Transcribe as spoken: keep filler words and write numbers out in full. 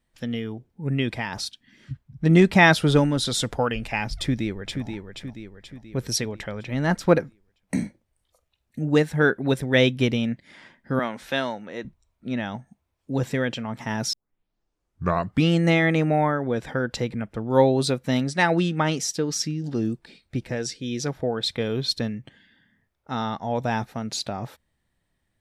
the new new cast. The new cast was almost a supporting cast to the original, to the original, to the original, with the sequel trilogy, and that's what it, with her with Rey getting her own film, it you know with the original cast not being there anymore, with her taking up the roles of things. Now we might still see Luke because he's a Force ghost and uh, all that fun stuff.